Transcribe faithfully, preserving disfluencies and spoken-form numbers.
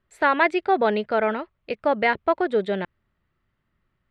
ସାମାଜିକ ବନୀକରଣ ଏକ ବ୍ୟାପକ ଯୋଜନା